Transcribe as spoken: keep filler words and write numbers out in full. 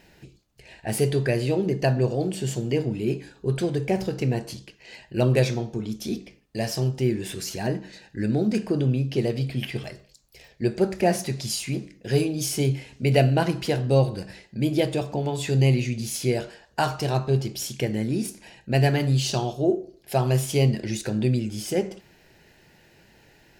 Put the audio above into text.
À cette occasion, des tables rondes se sont déroulées autour de quatre thématiques: l'engagement politique, la santé et le social, le monde économique et la vie culturelle. Le podcast qui suit réunissait Mesdames Marie-Pierre Borde, médiateur conventionnel et judiciaire, art thérapeute et psychanalyste, Madame Annie Chanreau, pharmacienne jusqu'en deux mille dix-sept,